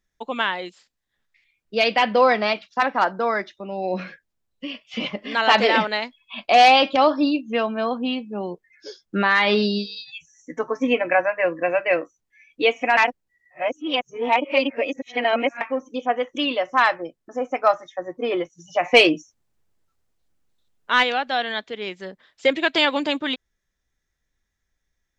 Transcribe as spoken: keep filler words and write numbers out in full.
Um pouco mais. E aí dá dor, né? Tipo, sabe aquela dor, tipo, no. Na Sabe? lateral, né? É, que é horrível, meu, horrível. Mas eu tô conseguindo, graças a Deus, graças a Deus. E esse final de semana, assim, esse real isso que não, mas pra conseguir fazer trilha, sabe? Não sei se você gosta de fazer trilha, se você já fez. Ah, eu adoro a natureza. Sempre que eu tenho algum tempo livre,